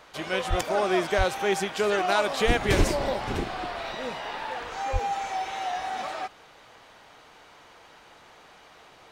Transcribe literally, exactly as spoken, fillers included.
You mentioned before, these guys face each other at Night of Champions.